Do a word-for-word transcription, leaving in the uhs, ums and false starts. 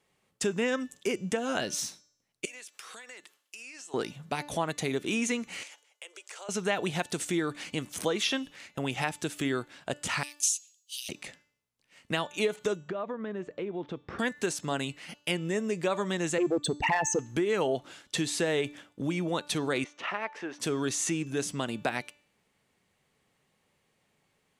To them, it does. It is printed easily by quantitative easing, and because of that, we have to fear inflation and we have to fear a tax hike. Now, if the government is able to print this money and then the government is able to pass a bill to say, we want to raise taxes to receive this money back,